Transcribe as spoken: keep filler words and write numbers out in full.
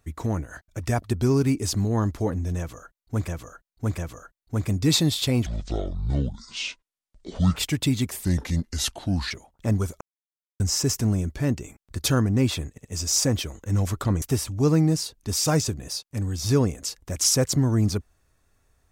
corner. Adaptability is more important than ever. Whenever, whenever, when conditions change without notice, quick strategic thinking is crucial. And with consistently impending, determination is essential in overcoming this willingness, decisiveness, and resilience that sets Marines apart.